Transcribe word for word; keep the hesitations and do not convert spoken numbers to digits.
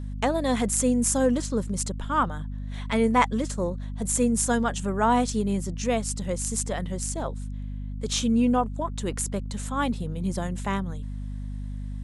Eleanor had seen so little of Mister Palmer, and in that little had seen so much variety in his address to her sister and herself, that she knew not what to expect to find him in his own family.